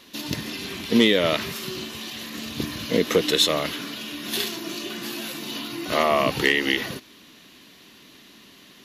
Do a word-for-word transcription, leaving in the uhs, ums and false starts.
Let me uh let me put this on. Oh baby.